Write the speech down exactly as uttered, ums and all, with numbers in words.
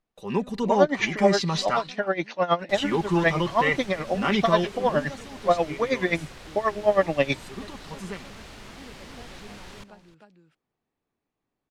この言葉を繰り返しました。記憶をたどって何かを思い出そうとしている。すると突然